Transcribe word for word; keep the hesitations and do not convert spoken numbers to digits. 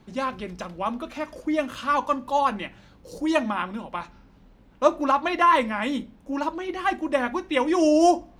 ยากเย็นจังวะมันก็แค่เคลี้ยงข้าวก้อนๆเนี่ยเคลี้ยงมามึงนึกออกปะแล้วกูรับไม่ได้ไงกูรับไม่ได้กูแดกก๋วยเตี๋ยวอยู่